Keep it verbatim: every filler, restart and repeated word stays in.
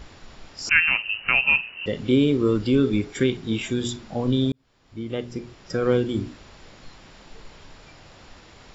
that they will deal with trade issues only bilaterally.